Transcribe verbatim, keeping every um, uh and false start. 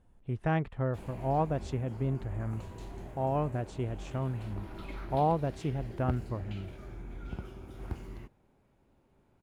He thanked her for all that she had been to him, all that she had shown him, all that she had done for him.